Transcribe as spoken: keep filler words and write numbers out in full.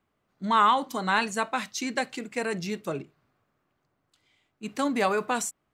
uma autoanálise a partir daquilo que era dito ali. Então, Biel, eu passei